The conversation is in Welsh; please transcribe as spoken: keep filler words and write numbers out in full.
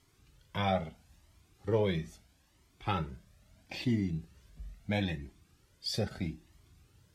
ar, roedd, pan, llun, melyn, sychu.